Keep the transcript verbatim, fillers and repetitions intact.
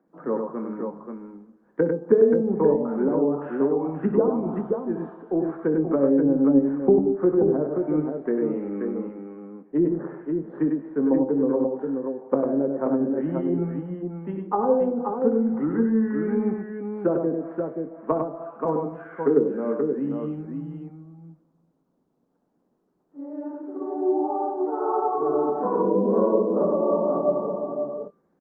Krochen, Krochen, der Steinbock laut schon, die Gans ist auf den Beinen, hoch für den Herzensstein. Ich, ich sitze morgenrot, bei einer Kanne Wien, die Alpen glühen, saget, saget, was ganz schöner Wien.